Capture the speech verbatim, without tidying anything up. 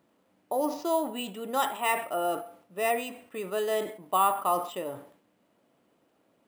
Also, we do not have a very prevalent bar culture.